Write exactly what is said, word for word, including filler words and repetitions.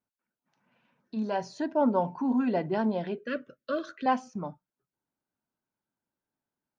Il a cependant couru la dernière étape hors classement.